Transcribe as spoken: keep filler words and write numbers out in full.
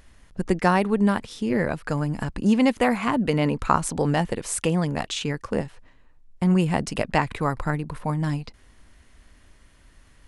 But the guide would not hear of going up, even if there had been any possible method of scaling that sheer cliff, and we had to get back to our party before night.